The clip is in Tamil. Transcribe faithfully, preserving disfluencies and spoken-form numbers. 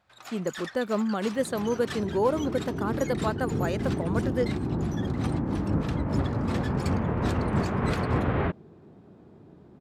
இந்த புத்தகம் மனித சமூகத்தின் கோர முகத்த காட்டுறத பாத்தா பயத்த கொமட்டுது.